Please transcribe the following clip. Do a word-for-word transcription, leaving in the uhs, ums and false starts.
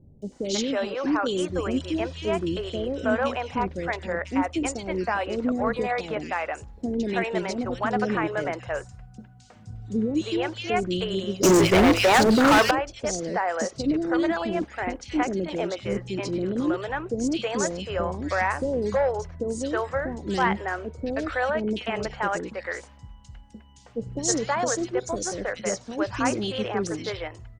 To show you how easily the Inkjet eighty Photo Impact Printer adds instant value to ordinary gift items, turning them into one-of-a-kind mementos. The Inkjet eighty uses an advanced carbide tip stylus to permanently imprint text and images into aluminum, stainless steel, brass, gold, silver, platinum, acrylic, and metallic stickers. The stylus stipples the surface with high speed and precision,